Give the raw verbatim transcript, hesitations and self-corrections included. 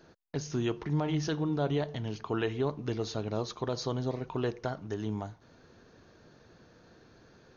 Estudió primaria y secundaria en el Colegio de los Sagrados Corazones Recoleta de Lima.